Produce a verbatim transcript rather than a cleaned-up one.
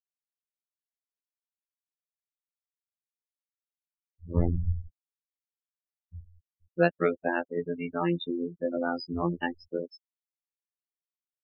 That for a fact is a design tool that allows non-experts